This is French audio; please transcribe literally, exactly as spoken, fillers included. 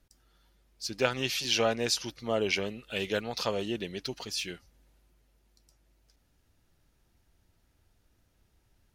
Ce dernier fils Johannes Luthma le Jeune a également travaillé les métaux précieux.